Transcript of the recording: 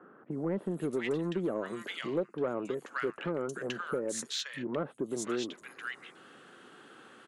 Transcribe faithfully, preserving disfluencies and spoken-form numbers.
He went into the room beyond, looked round it, returned, and said, "You must have been dreaming."